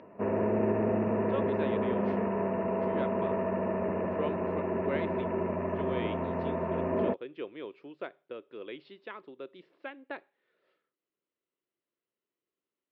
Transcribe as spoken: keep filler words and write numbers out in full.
这场比赛也很有趣，居然把 Trump Trump Gracie 这位已经很久很久没有出赛的葛雷西家族的第三代